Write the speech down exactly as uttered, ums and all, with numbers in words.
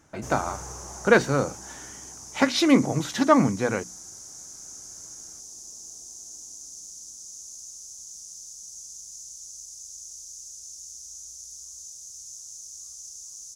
있다. 그래서 핵심인 공수처장 문제를